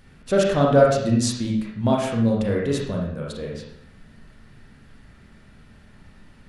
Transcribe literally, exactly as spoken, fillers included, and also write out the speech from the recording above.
Such conduct didn't speak much for military discipline in those days.